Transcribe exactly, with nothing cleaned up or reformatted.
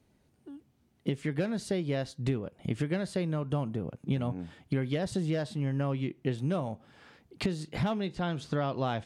if you're going to say yes, do it. If you're going to say no, don't do it. You know, mm-hmm. your yes is yes and your no is no. Because how many times throughout life